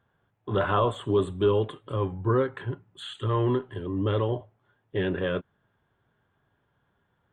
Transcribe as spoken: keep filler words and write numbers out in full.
The house was built of brick, stone, and metal, and had